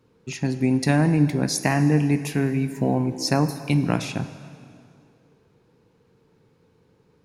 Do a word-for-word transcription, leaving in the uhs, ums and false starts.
which has been turned into a standard literary form itself in Russia.